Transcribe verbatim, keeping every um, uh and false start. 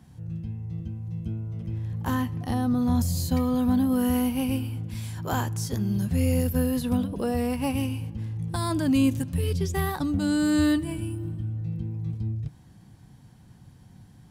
I am a lost soul, I run away, watching the rivers roll away, underneath the bridges that I'm burning.